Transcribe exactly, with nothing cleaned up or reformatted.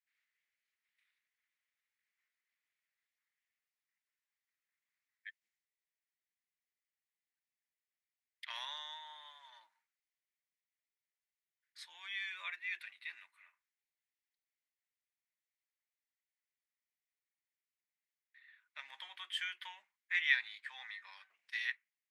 ああ、そういうあれで言うと似てんのかな。もともと中東エリアに興味があって、